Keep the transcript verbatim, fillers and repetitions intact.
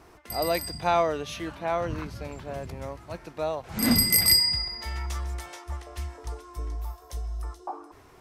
I like the power, the sheer power these things had, you know, I like the bell.